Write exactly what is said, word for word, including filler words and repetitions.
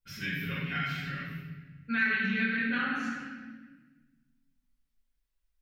Say Fidel Castro. Maddie, do you have any thoughts?